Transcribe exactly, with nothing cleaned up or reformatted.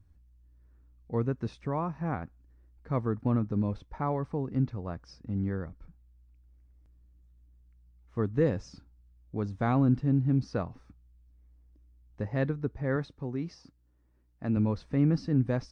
or that the straw hat covered one of the most powerful intellects in Europe. For this was Valentin himself, the head of the Paris police and the most famous investigator